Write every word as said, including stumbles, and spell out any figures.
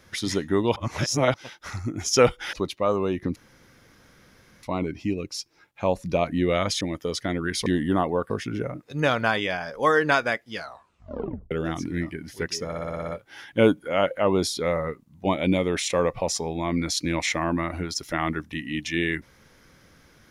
courses at Google. So, which by the way, you can find at helix health dot U S and with those kind of resources. You're, you're not workhorses yet? No, not yet. Or not that, yeah. Get around and get fix that. You know, I, I was uh, one, another Startup Hustle alumnus, Neil Sharma, who's the founder of D E G,